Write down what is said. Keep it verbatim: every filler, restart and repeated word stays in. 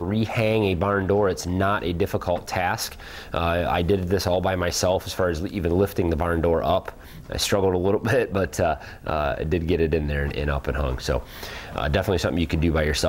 Rehang a barn door, it's not a difficult task. Uh, I did this all by myself as far as even lifting the barn door up. I struggled a little bit, but uh, uh, I did get it in there and, and up and hung. So uh, definitely something you can do by yourself.